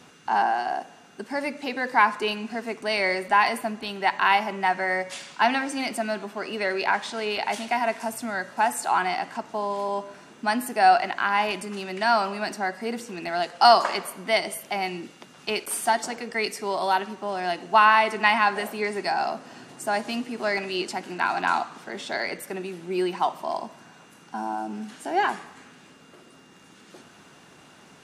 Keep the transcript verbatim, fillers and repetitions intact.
uh, the perfect paper crafting, perfect layers, that is something that I had never, I've never seen it demoed before either. We actually, I think I had a customer request on it a couple months ago, and I didn't even know, and we went to our creative team, and they were like, oh, it's this, and it's such like a great tool. A lot of people are like, why didn't I have this years ago? So I think people are going to be checking that one out for sure. It's going to be really helpful. Um, so yeah.